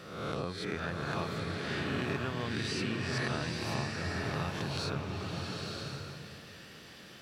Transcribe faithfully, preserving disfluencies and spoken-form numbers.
uh, behind the coffin, they no longer see the sky far after the sun.